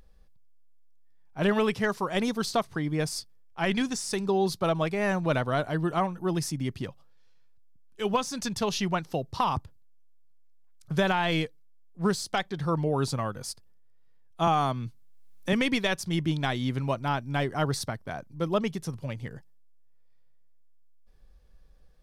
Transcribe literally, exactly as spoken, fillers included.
I didn't really care for any of her stuff previous. I knew the singles, but I'm like, eh, whatever. I, I, I don't really see the appeal. It wasn't until she went full pop that I respected her more as an artist. Um, and maybe that's me being naive and whatnot, and I, I respect that. But let me get to the point here.